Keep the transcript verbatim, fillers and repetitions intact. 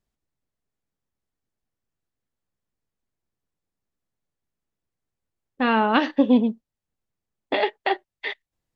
हाँ